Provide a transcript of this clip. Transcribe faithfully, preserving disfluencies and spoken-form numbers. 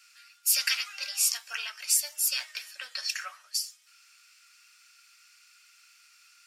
se caracteriza por la presencia de frutos rojos.